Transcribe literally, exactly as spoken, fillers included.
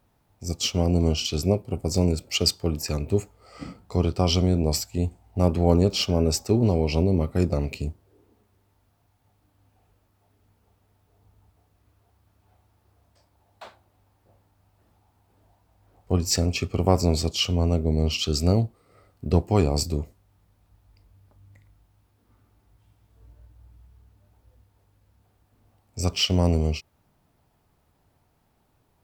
Zatrzymany mężczyzna prowadzony jest przez policjantów korytarzem jednostki. Na dłonie trzymane z tyłu nałożone ma kajdanki. Policjanci prowadzą zatrzymanego mężczyznę do pojazdu. Zatrzymany mężczyzna